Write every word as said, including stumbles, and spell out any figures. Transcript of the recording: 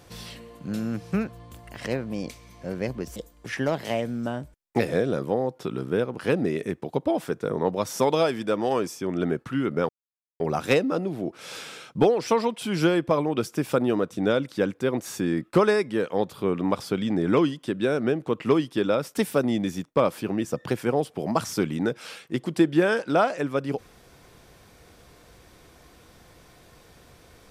Mmh. Rêver, le verbe c'est je le rême. Et elle invente le verbe rêmer. Et pourquoi pas en fait, hein. On embrasse Sandra évidemment, et si on ne l'aimait plus, eh ben, on la rême à nouveau. Bon, changeons de sujet et parlons de Stéphanie en matinale qui alterne ses collègues entre Marceline et Loïc. Eh bien, même quand Loïc est là, Stéphanie n'hésite pas à affirmer sa préférence pour Marceline. Écoutez bien, là, elle va dire...